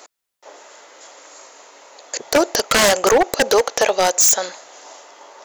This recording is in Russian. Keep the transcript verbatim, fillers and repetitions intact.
кто такая группа доктор ватсон